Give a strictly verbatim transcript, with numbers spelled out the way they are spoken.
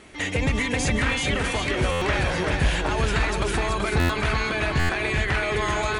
And if you disagree, you don't fucking know. I was nice before, but now I'm done better. I need a girl going wild.